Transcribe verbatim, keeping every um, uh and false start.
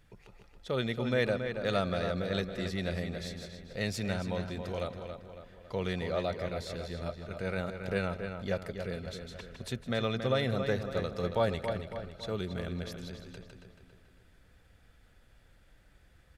Se oli niin kuin meidän, meidän elämää ja me elettiin siinä hengessä. Ensinnähän me oltiin tuolla Kolinin alakerrassa ja siellä treenat jätkät treenasi. Mutta sitten meillä oli tuolla Inhan tehtaalla toi painikäinen. Se oli meidän mestari sitten.